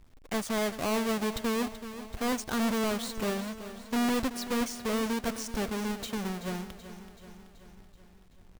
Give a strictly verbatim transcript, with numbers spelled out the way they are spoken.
As I have already told, passed under our stern and made its way slowly but steadily to leeward.